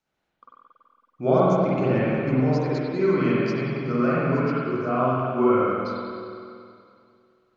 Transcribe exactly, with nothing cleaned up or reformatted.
Once again, he was experiencing the language without words.